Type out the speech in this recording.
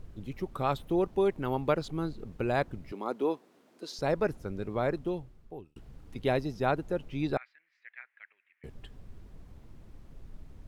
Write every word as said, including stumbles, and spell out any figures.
یہِ چھُ خاص طور پٲٹھۍ نومبرَس منٛز بلیک جمعہ دۄہ تہٕ سائبر ژٔنٛدٕروارِ دۄہ پوٚز تِکیازِ زیادٕ تر چیز آسن سٮ۪ٹھاہ کٹوتی پٮ۪ٹھ۔